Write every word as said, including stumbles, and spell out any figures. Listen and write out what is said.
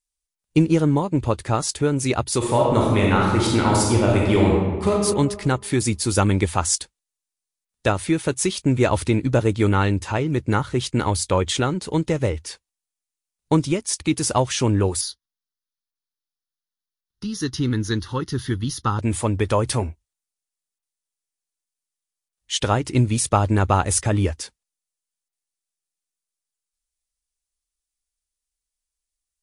In Ihrem Morgenpodcast hören Sie ab sofort noch mehr Nachrichten aus Ihrer Region, kurz und knapp für Sie zusammengefasst. Dafür verzichten wir auf den überregionalen Teil mit Nachrichten aus Deutschland und der Welt. Und jetzt geht es auch schon los. Diese Themen sind heute für Wiesbaden von Bedeutung. Streit in Wiesbadener Bar eskaliert.